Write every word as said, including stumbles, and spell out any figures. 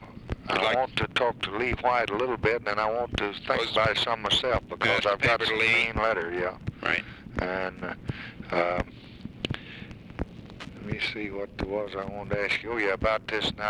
I like want to talk to Lee White a little bit, and then I want to think about it some myself, because I've got some main letter, yeah. Right. And uh, uh, let me see what there was I wanted to ask you. Oh, yeah, about this now.